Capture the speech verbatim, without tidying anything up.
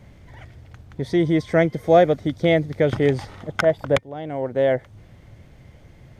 You see he's trying to fly, but he can't because he's attached to that line over there.